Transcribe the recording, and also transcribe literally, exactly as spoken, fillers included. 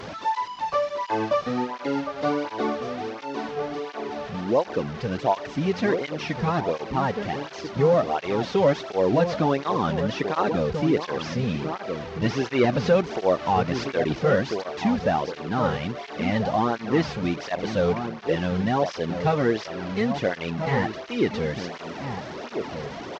Welcome to the Talk Theater in Chicago podcast, your audio source for what's going on in the Chicago theater scene. This is the episode for August thirty-first, two thousand nine, and on this week's episode, Benno Nelson covers interning at theaters.